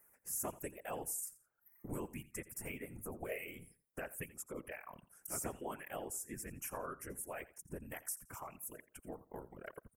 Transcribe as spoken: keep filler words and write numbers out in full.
something else will be dictating the way that things go down. Okay. Someone else is in charge of, like, the next conflict or, or whatever.